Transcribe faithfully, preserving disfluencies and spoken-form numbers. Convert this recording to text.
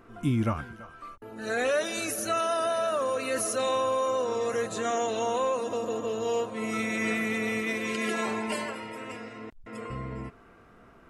ایران. ای سایه سار جامی